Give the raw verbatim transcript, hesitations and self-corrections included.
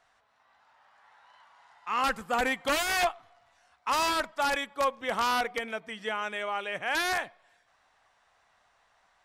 आठ तारीख को आठ तारीख को बिहार के नतीजे आने वाले हैं।